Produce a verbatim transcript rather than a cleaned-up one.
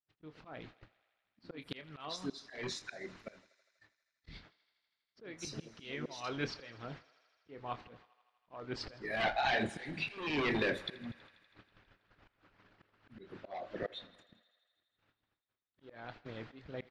to fight. So he came now. This guy's died, but so he came all this time, huh? Came after all this time. Yeah, I think he left him with a barber or something. Yeah, maybe like